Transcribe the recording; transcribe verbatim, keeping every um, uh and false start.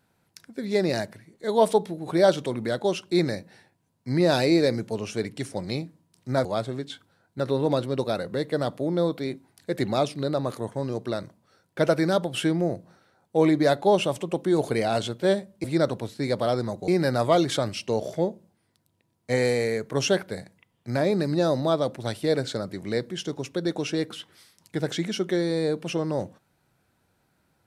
Δεν βγαίνει άκρη. Εγώ αυτό που χρειάζεται ο Ολυμπιακός είναι μια ήρεμη ποδοσφαιρική φωνή, να Βάσεβιτς, να τον δω μαζί με τον Καρεμπέ και να πούνε ότι ετοιμάζουν ένα μακροχρόνιο πλάνο. Κατά την άποψή μου, ο Ολυμπιακός αυτό το οποίο χρειάζεται, βγει να τοποθετεί για παράδειγμα, είναι να βάλει σαν στόχο, ε, προσέχτε, να είναι μια ομάδα που θα χαίρεσαι να τη βλέπει στο είκοσι πέντε είκοσι έξι. Και θα εξηγήσω και πώς εννοώ.